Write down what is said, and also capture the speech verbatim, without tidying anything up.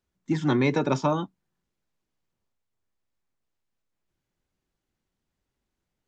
¿Tienes una meta trazada?